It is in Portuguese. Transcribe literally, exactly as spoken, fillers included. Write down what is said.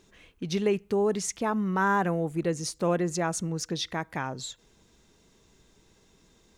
e de leitores que amaram ouvir as histórias e as músicas de Cacaso.